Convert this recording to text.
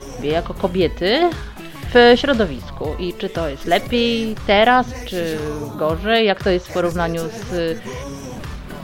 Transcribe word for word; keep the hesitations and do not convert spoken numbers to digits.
jako kobiety w środowisku i czy to jest lepiej teraz, czy gorzej, jak to jest w porównaniu z